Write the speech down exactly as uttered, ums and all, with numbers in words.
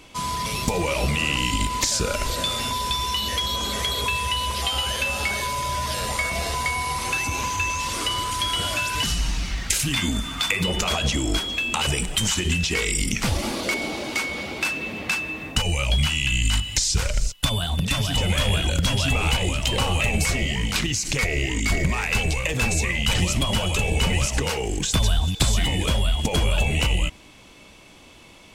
Power Mix. Filou est dans ta radio avec tous ses D J. Power Mix. Power Mix. Power Power Power Power M C. Chris K. Mike Evans. Chris Marmoto. Miss Ghost. Power Power Power.